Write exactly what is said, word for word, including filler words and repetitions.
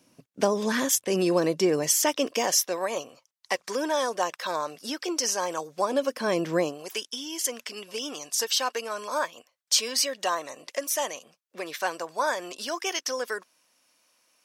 The last thing you want to do is second-guess the ring. At Blue Nile dot com, you can design a one-of-a-kind ring with the ease and convenience of shopping online. Choose your diamond and setting. When you find the one, you'll get it delivered